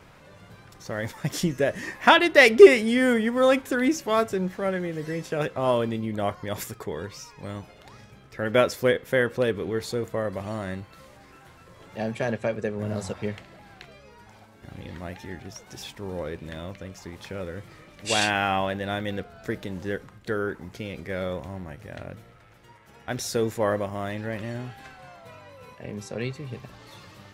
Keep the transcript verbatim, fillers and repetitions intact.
Sorry if I keep that. How did that get you? You were like three spots in front of me in the green shell. Oh, and then you knocked me off the course. Well, turnabout's fair play, but we're so far behind. Yeah, I'm trying to fight with everyone else up here. Me and Mikey are just destroyed now, thanks to each other. Wow, and then I'm in the freaking dirt, dirt and can't go. Oh my god. I'm so far behind right now. I'm sorry to hear that.